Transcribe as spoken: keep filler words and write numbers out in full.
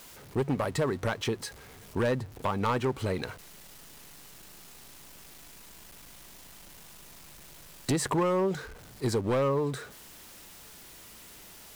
Written by Terry Pratchett, read by Nigel Planer. Discworld is a world